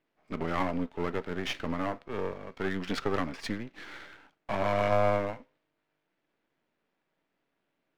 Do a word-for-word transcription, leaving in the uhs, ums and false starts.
nebo já a můj kolega, tehdejší kamarád, který už dneska teda nestřílí. A